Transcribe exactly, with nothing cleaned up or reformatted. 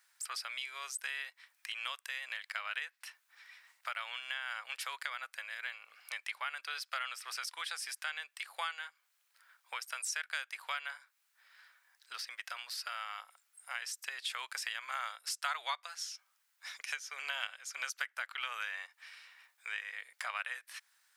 nuestros amigos de Tinote en el Cabaret para una, un show que van a tener en, en Tijuana. Entonces, para nuestros escuchas, si están en Tijuana o están cerca de Tijuana, los invitamos a, a este show que se llama Star Guapas, que es, una, es un espectáculo de, de cabaret.